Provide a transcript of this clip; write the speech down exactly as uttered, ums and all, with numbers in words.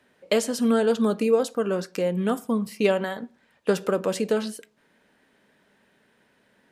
Ese es uno de los motivos por los que no funcionan los propósitos